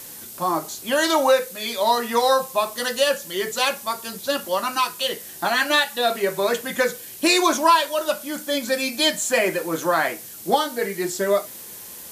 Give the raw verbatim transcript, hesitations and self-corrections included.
Punks, you're either with me or you're fucking against me. It's that fucking simple, and I'm not kidding. And I'm not W. Bush, because he was right. One of the few things that he did say that was right. One that he did say, well,